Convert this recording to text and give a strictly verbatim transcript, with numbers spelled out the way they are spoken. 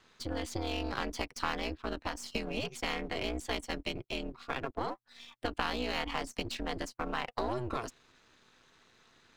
to listening on Tectonic for the past few weeks, and the insights have been incredible. The value add has been tremendous for my own growth.